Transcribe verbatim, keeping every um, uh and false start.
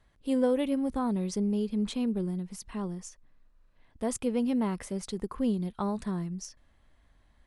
He loaded him with honors and made him chamberlain of his palace, thus giving him access to the queen at all times.